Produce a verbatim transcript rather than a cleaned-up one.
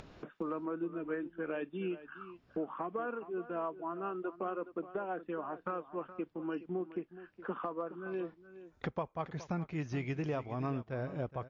خپل عملونه به انفرادي خو خبر د افغانانو لپاره په دغه یو حساس وخت کې په مجموع کې څه خبر نه دی. که په پاکستان کې زیږیدلي افغانانو ته